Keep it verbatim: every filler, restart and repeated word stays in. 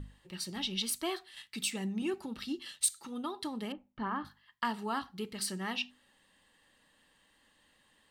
personnages et j'espère que tu as mieux compris ce qu'on entendait par avoir des personnages